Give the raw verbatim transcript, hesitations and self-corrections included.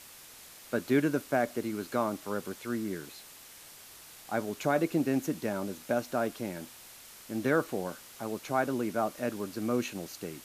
but due to the fact that he was gone for over three years. I will try to condense it down as best I can, and therefore I will try to leave out Edward's emotional state.